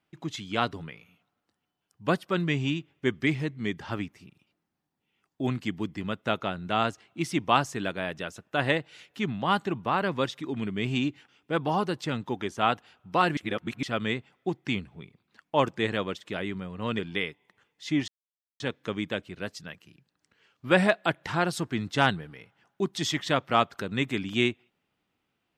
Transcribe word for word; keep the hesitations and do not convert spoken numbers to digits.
कुछ यादों में। बचपन में ही वे बेहद मेधावी थी। उनकी बुद्धिमत्ता का अंदाज इसी बात से लगाया जा सकता है कि मात्र बारह वर्ष की उम्र में ही वह बहुत अच्छे अंकों के साथ बारहवीं की परीक्षा में उत्तीर्ण हुई और तेरह वर्ष की आयु में उन्होंने लेख शीर्षक कविता की रचना की। वह अठारह सौ पंचानवे में उच्च शिक्षा प्राप्त करने के लिए